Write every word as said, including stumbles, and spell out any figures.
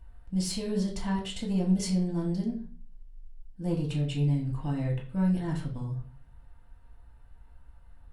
Monsieur is attached to the embassy in London? Lady Georgina inquired, growing affable.